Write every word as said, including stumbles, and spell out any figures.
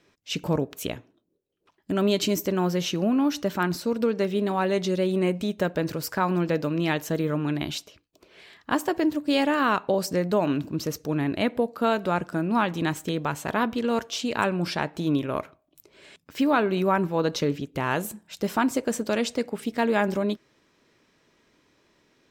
și corupție. În o mie cinci sute nouăzeci și unu, Ștefan Surdul devine o alegere inedită pentru scaunul de domnie al țării românești. Asta pentru că era os de domn, cum se spune în epocă, doar că nu al dinastiei Basarabilor, ci al Mușatinilor. Fiul al lui Ioan Vodă cel Viteaz, Ștefan se căsătorește cu fiica lui Andronic